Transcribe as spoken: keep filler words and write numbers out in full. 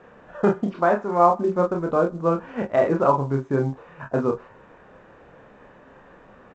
Ich weiß überhaupt nicht, was er bedeuten soll. Er ist auch ein bisschen, also